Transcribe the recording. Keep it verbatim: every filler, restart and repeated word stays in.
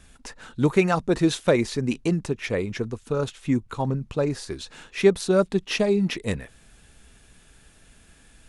Looking up at his face in the interchange of the first few commonplaces, she observed a change in it.